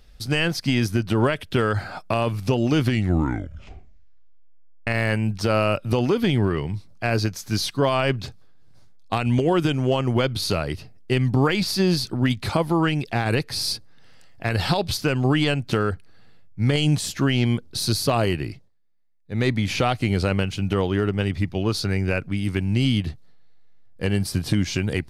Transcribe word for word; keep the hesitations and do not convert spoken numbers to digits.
Poznansky is the director of The Living Room. And uh, The Living Room, as it's described on more than one website, embraces recovering addicts and helps them re-enter mainstream society. It may be shocking, as I mentioned earlier, to many people listening that we even need an institution, a